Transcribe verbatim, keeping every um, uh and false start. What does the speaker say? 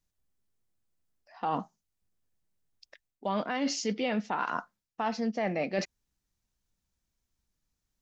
好，王安石变法发生在哪个？